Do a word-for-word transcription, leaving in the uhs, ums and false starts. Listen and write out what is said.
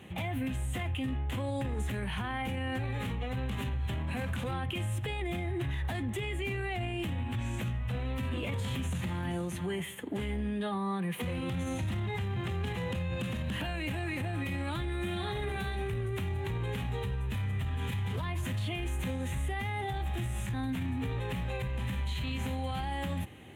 Every second pulls her higher. Her clock is spinning a dizzy race, yet she smiles with wind on her face. Hurry, hurry, hurry, run, run, run. Life's a chase till the set of the sun. She's a wild